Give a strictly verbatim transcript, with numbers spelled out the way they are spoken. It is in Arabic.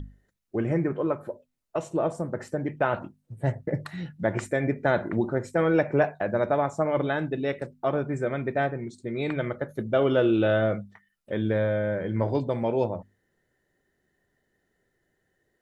والهند بتقول لك اصل اصلا باكستان دي بتاعتي. باكستان دي بتاعتي، وباكستان يقول لك لا ده انا تبع سمرلاند اللي هي كانت ارض زمان بتاعت المسلمين لما كانت في الدوله ال- ال- المغول دمروها.